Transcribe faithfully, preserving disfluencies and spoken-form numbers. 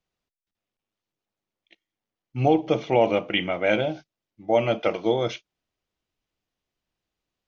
Molta flor de primavera, bona tardor espera.